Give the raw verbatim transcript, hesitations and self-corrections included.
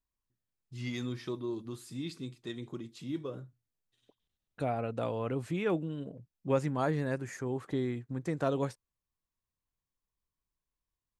de ir no show do, do System que teve em Curitiba. Cara, da hora. Eu vi algum, algumas imagens, né, do show, fiquei muito tentado. Eu gosto